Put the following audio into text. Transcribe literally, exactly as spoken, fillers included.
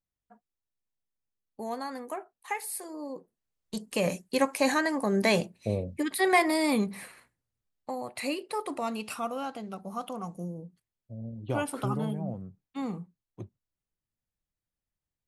원하는 걸 할 수 있게 이렇게 하는 건데 어, 요즘에는 어, 데이터도 많이 다뤄야 된다고 하더라고. 어, 야, 그래서 나는, 그러면 응,